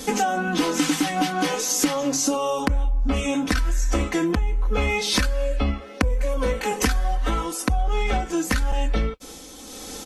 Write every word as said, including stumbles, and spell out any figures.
Done just sing this song, so wrap me in plastic and make me shine. We can make a dollhouse, follow your design.